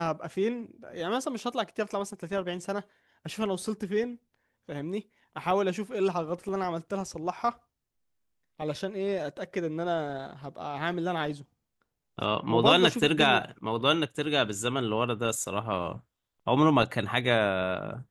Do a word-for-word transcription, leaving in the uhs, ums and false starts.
ابقى فين، يعني مثلا مش هطلع كتير، اطلع مثلا ثلاثين أربعين سنه، اشوف انا وصلت فين، فاهمني؟ احاول اشوف ايه الحاجات اللي انا عملت لها اصلحها، علشان ايه اتاكد ان انا هبقى هعمل اللي انا عايزه. اه، موضوع وبرضه انك اشوف الدنيا. ترجع موضوع انك ترجع بالزمن لورا ده الصراحة عمره ما كان حاجة